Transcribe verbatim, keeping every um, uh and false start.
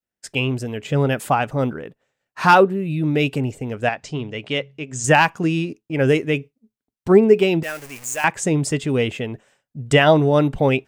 games and they're chilling at five hundred. How do you make anything of that team? They get exactly, you know, they, they bring the game down to the exact same situation, down one point,